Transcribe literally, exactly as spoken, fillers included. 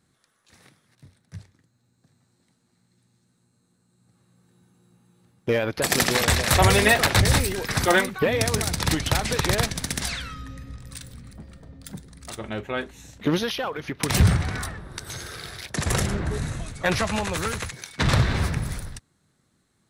Yeah, they're definitely doing it. Someone in it. Got him. Yeah, yeah, we, we tabbed it, yeah. I've got no plates. Give us a shout if you push it. And drop him on the roof.